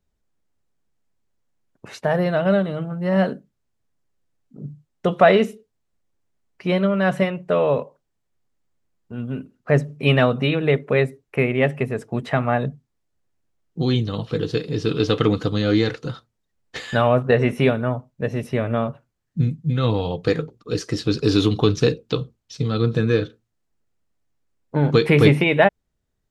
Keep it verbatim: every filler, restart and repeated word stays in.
Uy, dale, no ganó ningún mundial. Tu país tiene un acento, mm, pues, inaudible, pues, que dirías que se escucha mal. Uy, no, pero ese- eso- esa pregunta muy abierta. No, decisión, no, decisión, no. N- No, pero es que eso es, eso es un concepto, si me hago entender. Mm, Pues, sí, sí, pues, sí, dale.